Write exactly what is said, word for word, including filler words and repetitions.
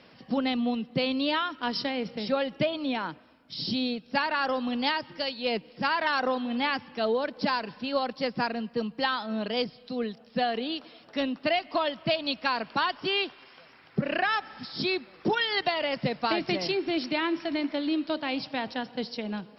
spune Muntenia. Așa este. Și Oltenia. Și țara românească e țara românească, orice ar fi, orice s-ar întâmpla în restul țării, când trec oltenii Carpații, praf și pulbere se face. Peste cincizeci de ani să ne întâlnim tot aici pe această scenă.